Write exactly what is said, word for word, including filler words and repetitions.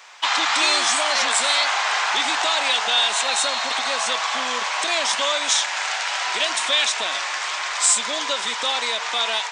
De João José e vitória da seleção portuguesa por três a dois. Grande festa. Segunda vitória para